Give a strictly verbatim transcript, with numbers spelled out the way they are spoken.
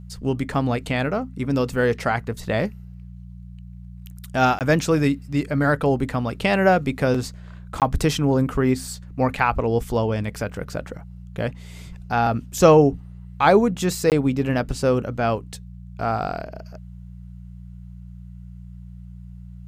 will become like Canada, even though it's very attractive today. Uh, eventually, the, the America will become like Canada because competition will increase, more capital will flow in, et cetera, et cetera. Okay, um, so I would just say we did an episode about uh,